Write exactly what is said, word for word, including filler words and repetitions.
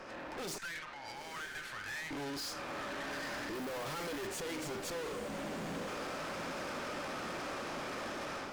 It was thinking about all the different angles. You know, how many takes it took.